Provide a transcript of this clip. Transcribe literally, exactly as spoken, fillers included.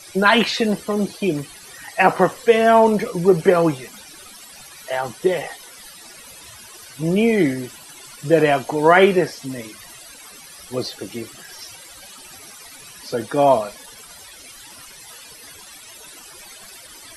nation from him, our profound rebellion, our death, knew that our greatest need was forgiveness. So God